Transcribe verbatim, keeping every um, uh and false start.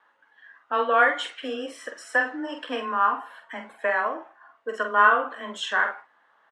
A large piece suddenly came off and fell with a loud and sharp